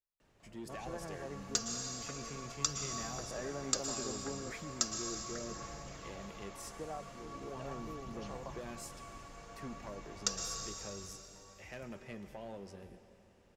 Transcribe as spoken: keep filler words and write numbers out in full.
Introduced Alistair. Chinny, chinny, chinny, chinny, Alistair. Really good. And it's one of the best two-parters in this because Head on a Pin follows it